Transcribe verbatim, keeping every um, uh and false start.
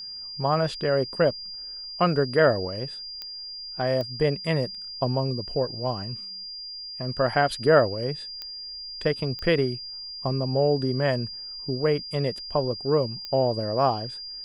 Monastery Crypt under Garraway's. I have been in it among the port wine, and perhaps Garraway's, taking pity on the mouldy men who wait in its public room all their lives,